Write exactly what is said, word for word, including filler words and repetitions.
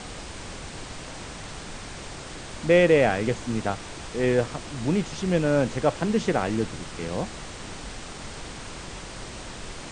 네네, 알겠습니다. 예, 하- 문의 주시면은 제가 반드시 알려드릴게요.